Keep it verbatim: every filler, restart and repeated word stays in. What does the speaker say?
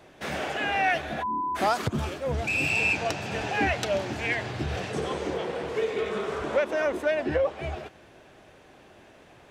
Huh? What's that in front of you?